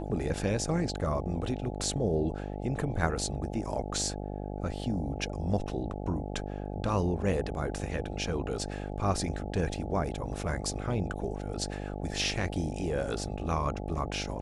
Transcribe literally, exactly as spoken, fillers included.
Only a fair-sized garden, but it looked small in comparison with the ox. A huge, mottled brute, dull red about the head and shoulders, passing to dirty white on the flanks and hindquarters, with shaggy ears and large bloodshot